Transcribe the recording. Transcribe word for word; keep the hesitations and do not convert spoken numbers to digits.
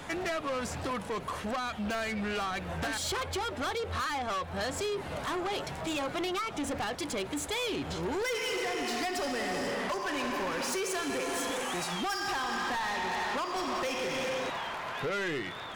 I never stood for crap name like that. Oh, shut your bloody pie hole, Percy. Oh, wait. The opening act is about to take the stage. Ladies and gentlemen, opening for See Some Bits is one pound bag of crumbled bacon. Hey,